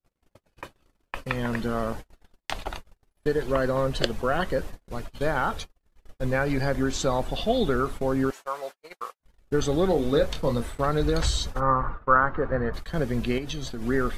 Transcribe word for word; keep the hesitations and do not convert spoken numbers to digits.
and uh, fit it right onto the bracket like that. And now you have yourself a holder for your thermal paper. There's a little lip on the front of this uh, bracket, and it kind of engages the rear